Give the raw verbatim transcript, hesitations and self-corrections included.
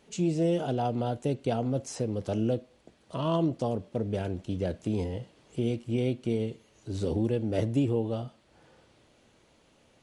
चीज़ें अलामात क़यामत से मुतल्लक़ आम तौर पर बयान की जाती हैं। एक ये कि ज़हूर महदी होगा,